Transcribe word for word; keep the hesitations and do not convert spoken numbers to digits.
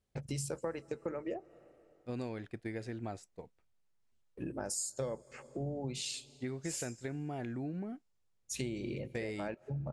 ¿Artista favorito de Colombia? No, no, el que tú digas el más top. El más top. Uy. Digo que está entre Maluma y Sí, entre Fate. Maluma.